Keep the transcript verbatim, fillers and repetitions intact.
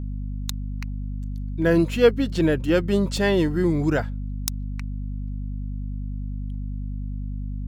Nantwie bi gyina dua bi nkyɛn renwura.